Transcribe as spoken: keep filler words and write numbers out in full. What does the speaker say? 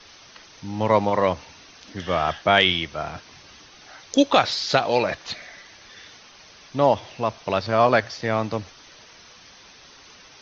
Moro moro. Hyvää päivää. Kukas sä olet? No, Lappalaisen Aleksi Anto.